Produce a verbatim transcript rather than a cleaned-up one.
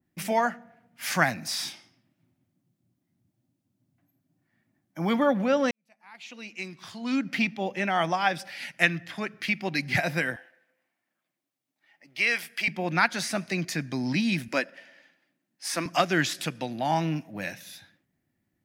for friends. And when we're willing to actually include people in our lives and put people together, give people not just something to believe, but some others to belong with,